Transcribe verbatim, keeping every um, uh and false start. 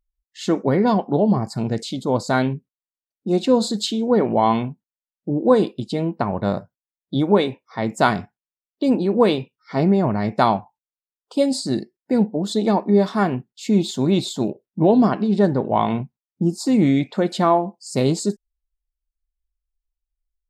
是围绕罗马城的七座山，也就是七位王，五位已经倒了，一位还在，另一位还没有来到。天使并不是要约翰去数一数罗马历任的王，以至于推敲谁是